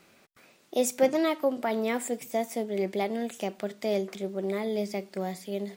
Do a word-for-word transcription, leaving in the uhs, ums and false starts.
Es poden acompanyar o fixar sobre el plànol que aporta el tribunal les actuacions.